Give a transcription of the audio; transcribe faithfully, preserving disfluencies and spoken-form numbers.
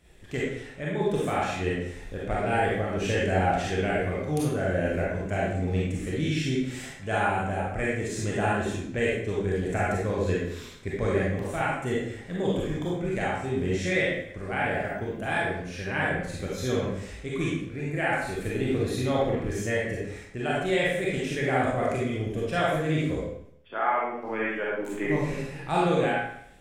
Che è molto facile eh, parlare quando c'è da celebrare qualcuno, da raccontare di momenti felici, da, da prendersi medaglie sul petto per le tante cose che poi vengono fatte. È molto più complicato invece provare a raccontare uno scenario, una situazione. E qui ringrazio Federico De Sinopoli, presidente dell'A T F, che ci regala qualche minuto. Ciao Federico. Ciao, buon pomeriggio a tutti. Allora,